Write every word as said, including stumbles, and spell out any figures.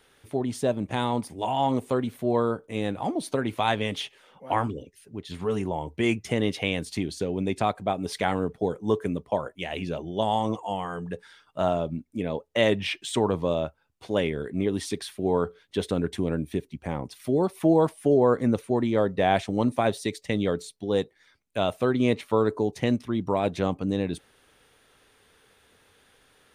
forty-seven pounds, long thirty-four and almost thirty-five inch wow. arm length, which is really long, big ten inch hands too. So when they talk about in the scouting report, looking the part, yeah, he's a long armed, um, you know, edge sort of a player, nearly six foot four, just under two hundred fifty pounds, four four four in the forty yard dash, one five six, ten yard split, uh, thirty inch vertical, ten three broad jump. And then it is